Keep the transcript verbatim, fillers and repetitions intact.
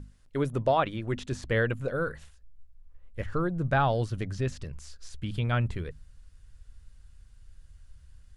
It was the body which despaired of the earth. It heard the bowels of existence speaking unto it.